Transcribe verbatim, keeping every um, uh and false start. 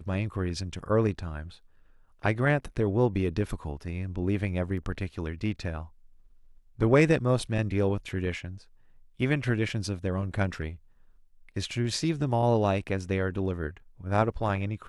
my inquiries into early times, I grant that there will be a difficulty in believing every particular detail. The way that most men deal with traditions, even traditions of their own country, is to receive them all alike as they are delivered, without applying any